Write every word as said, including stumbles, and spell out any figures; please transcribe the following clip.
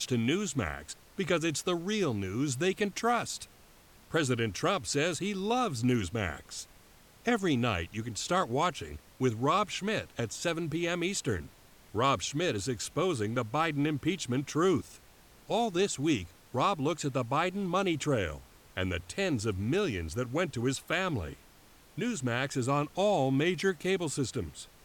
to Newsmax because it's the real news they can trust. President Trump says he loves Newsmax. Every night you can start watching with Rob Schmitt at seven p.m. Eastern. Rob Schmitt is exposing the Biden impeachment truth. All this week, Rob looks at the Biden money trail and the tens of millions that went to his family. Newsmax is on all major cable systems.